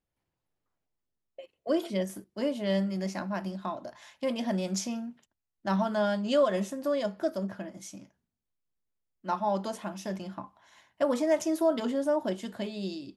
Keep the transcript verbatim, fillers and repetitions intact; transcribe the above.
我也觉得是，我也觉得你的想法挺好的，因为你很年轻，然后呢，你有人生中有各种可能性，然后多尝试挺好。哎，我现在听说留学生回去可以